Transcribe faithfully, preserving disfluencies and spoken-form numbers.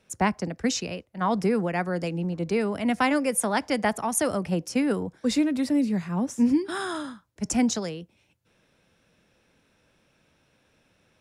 respect and appreciate, and I'll do whatever they need me to do. And if I don't get selected, that's also okay too. Was she going to do something to your house? Mm-hmm. Potentially.